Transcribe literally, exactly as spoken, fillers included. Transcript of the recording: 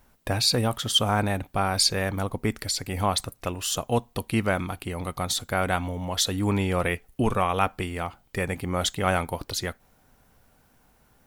Tässä jaksossa ääneen pääsee melko pitkässäkin haastattelussa Otto Kivenmäki, jonka kanssa käydään muun muassa juniori-uraa läpi ja tietenkin myöskin ajankohtaisia